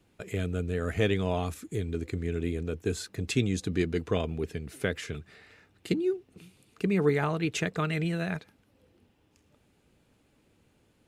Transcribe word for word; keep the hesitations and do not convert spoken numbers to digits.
and then they are heading off into the community, and that this continues to be a big problem with infection. Can you give me a reality check on any of that?